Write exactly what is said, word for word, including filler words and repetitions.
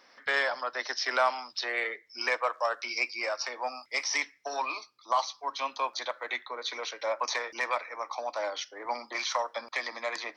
আমরা দেখেছিলাম যে লেবার পার্টি এগিয়ে আছে এবং এক্সিট পোল লাস্ট পর্যন্ত যেটা প্রেডিক্ট করেছিল সেটা হচ্ছে লেবার এবার ক্ষমতায় আসবে এবং বিল শর্টন প্রিলিমিনারি যে